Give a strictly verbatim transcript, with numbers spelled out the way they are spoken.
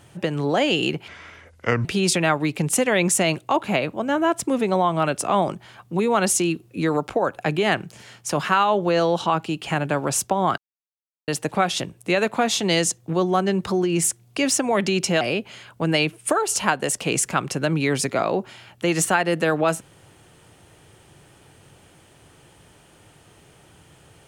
been laid. M Ps are now reconsidering, saying, okay, well, now that's moving along on its own. We want to see your report again. So how will Hockey Canada respond? Is the question. The other question is, will London police give some more detail? When they first had this case come to them years ago, they decided there was